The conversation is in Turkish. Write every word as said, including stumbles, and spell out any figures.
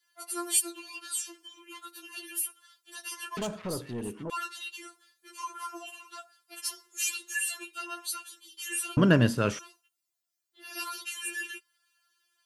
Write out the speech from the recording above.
Bak parası veriyorsun. Bu ne mesela şu?